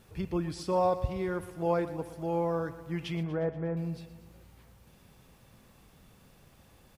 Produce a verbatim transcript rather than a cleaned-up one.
People you saw up here, Floyd LaFleur, Eugene Redmond,